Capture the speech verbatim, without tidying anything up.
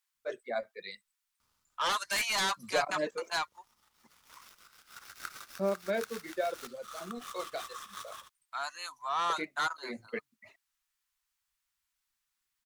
पर क्या करें। हाँ बताइए, आप क्या क्या पसंद है आपको? हाँ, मैं तो गिटार बजाता हूँ और गाने सुनता हूँ। अरे वाह, गिटार